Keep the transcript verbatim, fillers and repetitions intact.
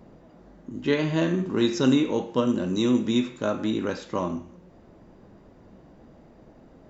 Jahiem recently opened A New Beef Galbi Restaurant